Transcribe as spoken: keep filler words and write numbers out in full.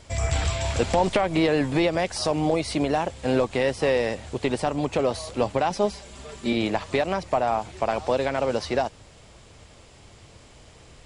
El pump track y el B M X son muy similar en lo que es eh, utilizar mucho los, los brazos y las piernas para, para poder ganar velocidad.